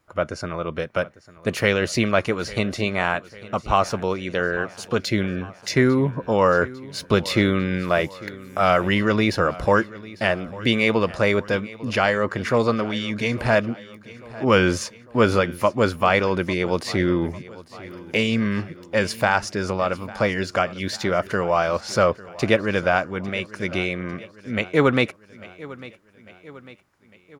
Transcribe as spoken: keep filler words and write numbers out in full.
about this in a little bit, but the trailer seemed like it was hinting at a possible either Splatoon two or Splatoon like uh, re-release or a port, and being able to play with the gyro controls on the Wii U gamepad was was like was vital to be able to aim as fast as a lot of players got used to after a while. So to get rid of that would make the game it would make it would make it would make